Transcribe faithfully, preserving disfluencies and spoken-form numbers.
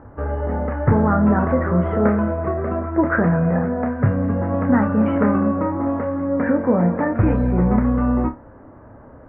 国王摇着头说，不可能的。那天说，如果将巨石